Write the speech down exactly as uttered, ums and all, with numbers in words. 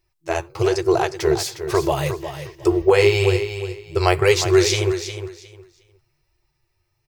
that political actors provide, the way the migration regime